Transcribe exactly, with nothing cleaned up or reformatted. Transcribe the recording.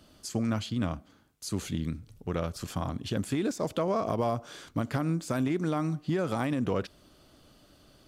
gezwungen, nach China zu fliegen oder zu fahren. Ich empfehle es auf Dauer, aber man kann sein Leben lang hier rein in Deutschland